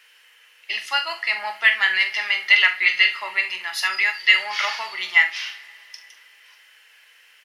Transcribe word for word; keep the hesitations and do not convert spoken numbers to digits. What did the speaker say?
El fuego quemó permanentemente la piel del joven dinosaurio de un rojo brillante.